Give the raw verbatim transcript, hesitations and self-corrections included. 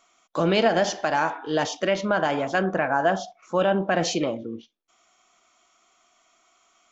Com era d'esperar, les tres medalles entregades foren per a xinesos.